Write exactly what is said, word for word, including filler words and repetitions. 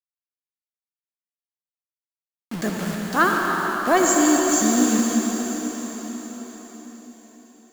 Доброта, позитив.